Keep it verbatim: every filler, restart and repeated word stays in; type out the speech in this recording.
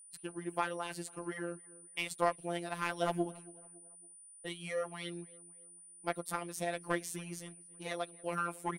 can revitalize his career and start playing at a high level. The year when Michael Thomas had a great season, he had like one hundred forty